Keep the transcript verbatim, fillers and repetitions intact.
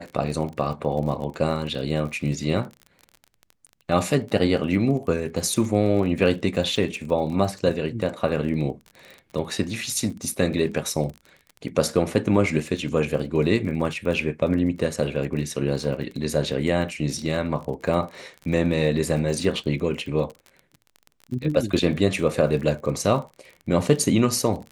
par exemple par rapport aux Marocains, Algériens, aux Tunisiens. Et en fait, derrière l'humour, euh, t'as souvent une vérité cachée, tu vois, on masque la vérité à travers l'humour. Donc c'est difficile de distinguer les personnes. Qui- Parce qu'en fait, moi je le fais, tu vois, je vais rigoler, mais moi, tu vois, je vais pas me limiter à ça. Je vais rigoler sur les Algéri- les Algériens, Tunisiens, Marocains, même euh, les Amazirs, je rigole, tu vois. Et parce Mhm. que j'aime bien, tu vas faire des blagues comme ça. Mais en fait, c'est innocent.